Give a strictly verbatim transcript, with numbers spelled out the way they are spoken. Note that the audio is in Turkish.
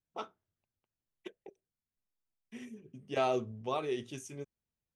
Ya var ya ikisini